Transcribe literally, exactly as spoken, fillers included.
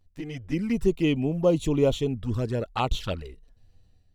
তিনি দিল্লি থেকে মুম্বাই চলে আসেন দুহাজার আট সালে।